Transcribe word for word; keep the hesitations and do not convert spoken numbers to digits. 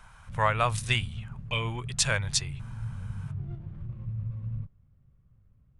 for I love thee, O eternity.